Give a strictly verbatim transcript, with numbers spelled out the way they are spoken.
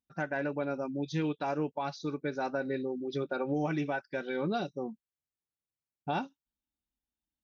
था, डायलॉग बना था, मुझे उतारो, पांच सौ रुपए ज्यादा ले लो, मुझे उतारो, वो वाली बात कर रहे हो ना तो? हाँ।